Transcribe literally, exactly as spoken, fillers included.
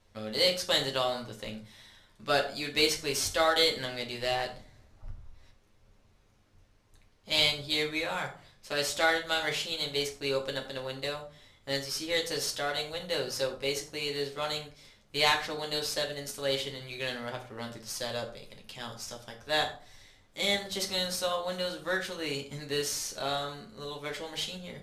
mode. It explains it all in the thing. But you would basically start it, and I'm going to do that. And here we are. So I started my machine and basically opened up in a window. And as you see here, it says starting Windows. So basically it is running the actual Windows seven installation, and you're going to have to run through the setup, make an account, stuff like that. And it's just going to install Windows virtually in this um, little virtual machine here.